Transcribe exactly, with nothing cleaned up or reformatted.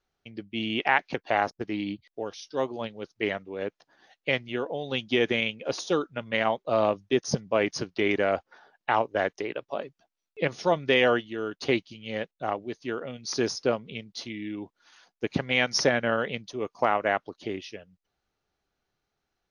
to be at capacity or struggling with bandwidth, and you're only getting a certain amount of bits and bytes of data out that data pipe. And from there, you're taking it uh, with your own system into the command center, into a cloud application.